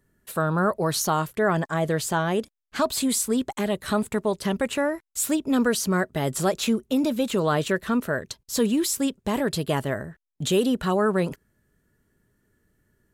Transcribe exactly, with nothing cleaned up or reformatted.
Firmer or softer on either side? Helps you sleep at a comfortable temperature? Sleep Number Smart Beds let you individualize your comfort, so you sleep better together. J D Power ranked